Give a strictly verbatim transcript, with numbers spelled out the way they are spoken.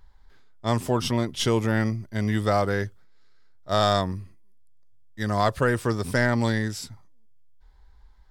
unfortunate children in Uvalde. Um, you know, I pray for the families